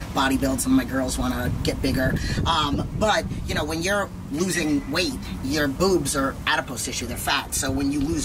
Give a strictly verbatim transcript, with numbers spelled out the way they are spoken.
body build. Some of my girls want to get bigger. Um, but, you know, when you're losing weight, your boobs are adipose tissue. They're fat. So when you lose